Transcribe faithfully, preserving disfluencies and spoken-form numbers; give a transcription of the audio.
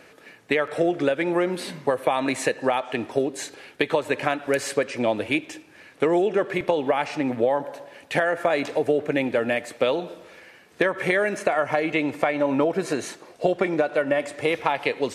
They are cold living rooms where families sit wrapped in coats because they can't risk switching on the heat. They're older people rationing warmth, terrified of opening their next bill. They're parents that are hiding final notices, hoping that their next pay packet will